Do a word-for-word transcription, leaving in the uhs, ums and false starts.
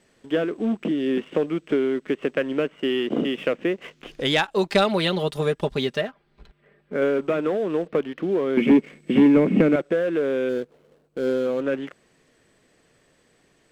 Gal ou qui sans doute euh, que cet animal s'est, s'est échappé. Et il n'y a aucun moyen de retrouver le propriétaire ? euh, Bah non, non, pas du tout. Euh, j'ai, j'ai lancé un appel euh, euh, en indiquant